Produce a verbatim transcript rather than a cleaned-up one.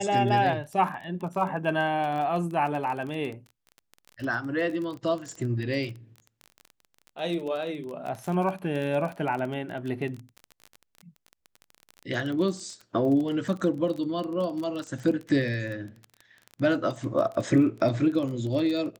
لا لا، اسكندريه. صح، انت صح، ده انا قصدي على العلمية. العمريه دي منطقه في اسكندريه. ايوه ايوه، اصل انا رحت رحت العلمين قبل كده. يعني بص، او نفكر برضو مره مره سافرت آه، بلد أفر... أفر... افريقيا وانا صغير.